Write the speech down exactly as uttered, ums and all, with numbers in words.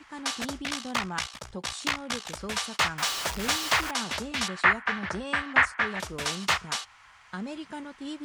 アメリカの ティービー ドラマ特殊能力捜査官ケイン・キラー・ケインで主役のジェーン・ガスト役を演じた。アメリカの ティービー